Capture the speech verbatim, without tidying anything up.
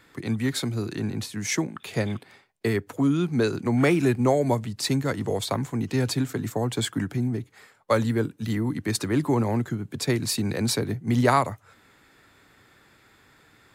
en virksomhed, en institution kan øh, bryde med normale normer, vi tænker i vores samfund, i det her tilfælde i forhold til at skylde penge væk, og alligevel leve i bedste velgående ovenikøbet, betale sine ansatte milliarder.